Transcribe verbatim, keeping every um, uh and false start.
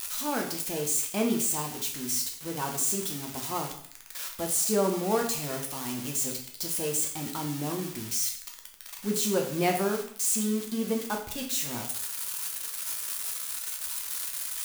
Hard to face any savage beast without a sinking of the heart, but still more terrifying is it to face an unknown beast, which you have never seen even a picture of.